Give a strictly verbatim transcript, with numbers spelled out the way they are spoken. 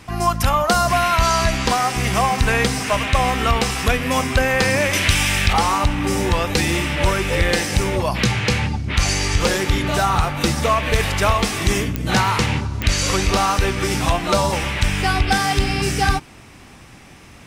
một thầu lá bay mà vì hôm đây và tóm lâu mình một day à bùa thì ngồi kề đua về guitar thì có biết trong nhịp nào khuyên la để vì hôm lâu